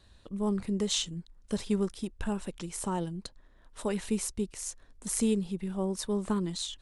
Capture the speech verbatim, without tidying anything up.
on one condition, that he will keep perfectly silent, for if he speaks, the scene he beholds will vanish.